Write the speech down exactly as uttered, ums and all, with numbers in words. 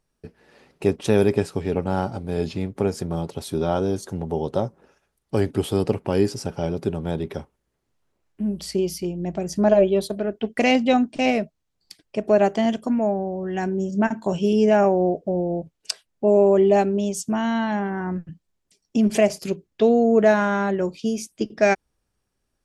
Qué chévere que escogieron a, a Medellín por encima de otras ciudades como Bogotá o incluso de otros países acá de Latinoamérica. Mm, sí, sí, me parece maravilloso, pero ¿tú crees, John, que, que podrá tener como la misma acogida o, o, o la misma infraestructura, logística?